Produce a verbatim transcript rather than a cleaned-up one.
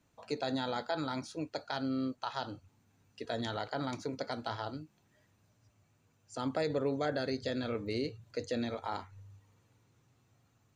kita nyalakan, langsung tekan tahan. Kita nyalakan, langsung tekan tahan sampai berubah dari channel B ke channel A.